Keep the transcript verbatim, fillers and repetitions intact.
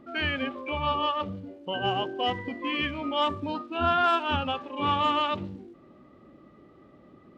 Eres klar, ach, was du viel machst, muss sein,